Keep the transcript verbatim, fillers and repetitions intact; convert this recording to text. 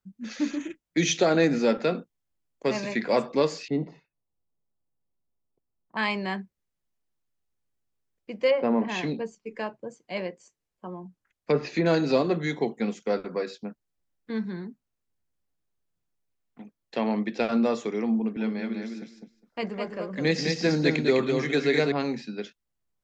Üç taneydi zaten. Pasifik, Evet. Atlas, Hint. Aynen. Bir de Tamam. ha, Şimdi Pasifik Atlas. Evet. Tamam. Pasifik'in aynı zamanda Büyük Okyanus galiba ismi. Hı hı. Tamam, bir tane daha soruyorum. Bunu bilemeyebilirsin. Hadi bakalım. Güneş sistemindeki dördüncü gezegen hangisidir?